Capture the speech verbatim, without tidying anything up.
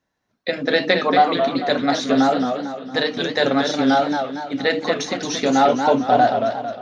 En dret econòmic internacional, dret internacional i dret constitucional comparat.